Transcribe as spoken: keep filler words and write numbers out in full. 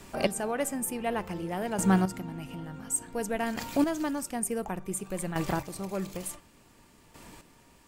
El sabor es sensible a la calidad de las manos que manejen la masa. Pues verán, unas manos que han sido partícipes de maltratos o golpes